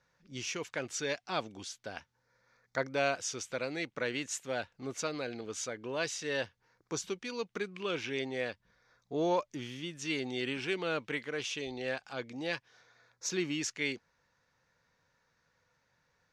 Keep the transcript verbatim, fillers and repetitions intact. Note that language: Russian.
еще в конце августа, когда со стороны правительства национального согласия поступило предложение о введении режима прекращения огня с ливийской